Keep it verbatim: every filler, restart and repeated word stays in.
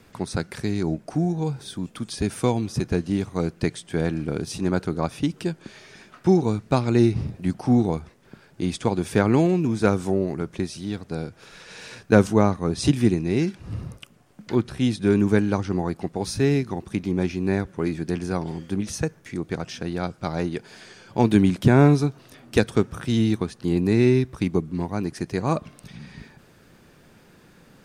consacré au cours sous toutes ses formes, c'est-à-dire textuelles, cinématographiques. Pour parler du cours et histoire de faire long, nous avons le plaisir de, d'avoir Sylvie Lenné, autrice de nouvelles largement récompensées, Grand Prix de l'Imaginaire pour Les Yeux d'Elsa en deux mille sept, puis Opéra de Chaya, pareil, en deux mille quinze, quatre prix Rosny Aîné, prix Bob Moran, et cetera.